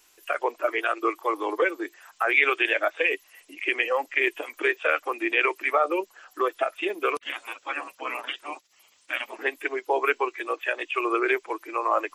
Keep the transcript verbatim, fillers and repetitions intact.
está contaminando el corredor verde. Alguien lo tenía que hacer, y qué mejor que esta empresa con dinero privado lo está haciendo, ¿no? Después es un pueblo rico, pero con gente muy pobre porque no se han hecho los deberes, porque no nos han